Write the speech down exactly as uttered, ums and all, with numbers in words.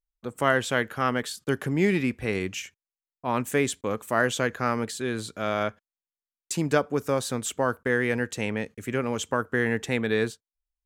the Fireside Comics, their community page on Facebook. Fireside Comics is uh, teamed up with us on Sparkberry Entertainment. If you don't know what Sparkberry Entertainment is,